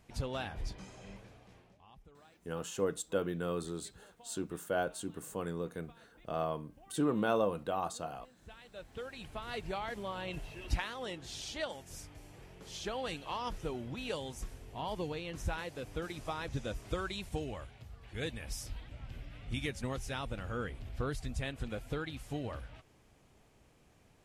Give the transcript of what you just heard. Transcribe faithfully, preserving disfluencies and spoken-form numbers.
to left. You know, short, stubby noses, super fat, super funny looking, um, super mellow and docile. Inside the thirty-five-yard line, Talon Schiltz showing off the wheels all the way inside the thirty-five to the thirty-four. Goodness. He gets north-south in a hurry. First and ten from the thirty-four.